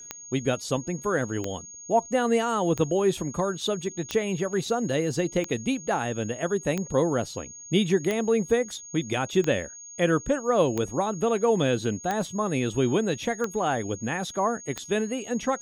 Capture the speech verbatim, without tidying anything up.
We've got something for everyone. Walk down the aisle with the boys from Cards Subject to Change every Sunday as they take a deep dive into everything pro wrestling. Need your gambling fix? We've got you there. Enter Pit Row with Rod Villagomez and Fast Money as we win the checkered flag with NASCAR, Xfinity, and Truck